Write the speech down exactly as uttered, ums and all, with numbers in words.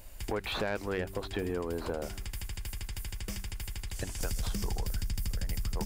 which sadly F L Studio is uh, infamous for, for any pro